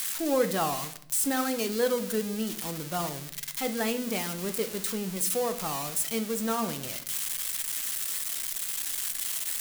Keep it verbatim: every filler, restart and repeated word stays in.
Poor dog, smelling a little good meat on the bone, had lain down with it between his forepaws and was gnawing it.